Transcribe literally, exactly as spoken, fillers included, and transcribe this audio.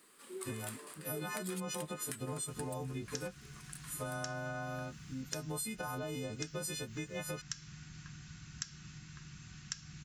يعني قبل ما توقفت الدراسة طول عمري كده، فكانت بسيطة عليا، جيت بس شديت آخر